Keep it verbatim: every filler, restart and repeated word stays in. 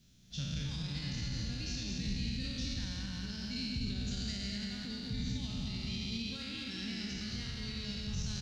Cioè, hanno visto un pelino di velocità, addirittura Zavera era più forte di Higuain e ha sbagliato il passaggio.